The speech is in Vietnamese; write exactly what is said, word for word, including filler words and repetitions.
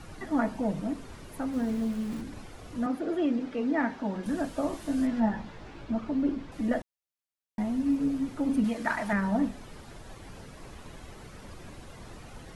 hát hoài cổ ấy, xong rồi nó giữ gìn những cái nhà cổ rất là tốt, cho nên là nó không bị lẫn cái công trình hiện đại vào ấy.